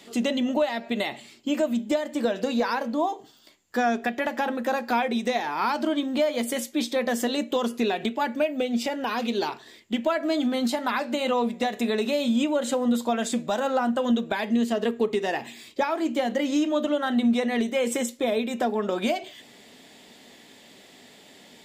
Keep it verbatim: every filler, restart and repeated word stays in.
ಇದೆ, ನಿಮಗೂ ಹ್ಯಾಪಿನೇ. ಈಗ ವಿದ್ಯಾರ್ಥಿಗಳದ್ದು ಯಾರ್ದು ಕಟ್ಟಡ ಕಾರ್ಮಿಕರ ಕಾರ್ಡ್ ಇದೆ, ಆದ್ರೂ ನಿಮ್ಗೆ ಎಸ್ ಎಸ್ ಪಿ ಸ್ಟೇಟಸ್ ಅಲ್ಲಿ ತೋರಿಸ್ತಿಲ್ಲ, ಡಿಪಾರ್ಟ್ಮೆಂಟ್ ಮೆನ್ಷನ್ ಆಗಿಲ್ಲ. ಡಿಪಾರ್ಟ್ಮೆಂಟ್ ಮೆನ್ಷನ್ ಆಗದೆ ಇರೋ ವಿದ್ಯಾರ್ಥಿಗಳಿಗೆ ಈ ವರ್ಷ ಒಂದು ಸ್ಕಾಲರ್ಶಿಪ್ ಬರಲ್ಲ ಅಂತ ಒಂದು ಬ್ಯಾಡ್ ನ್ಯೂಸ್ ಆದ್ರೆ ಕೊಟ್ಟಿದ್ದಾರೆ. ಯಾವ ರೀತಿ ಆದ್ರೆ, ಈ ಮೊದಲು ನಾನು ನಿಮ್ಗೆ ಏನ್ ಹೇಳಿದೆ, S S P I D ತಗೊಂಡೋಗಿ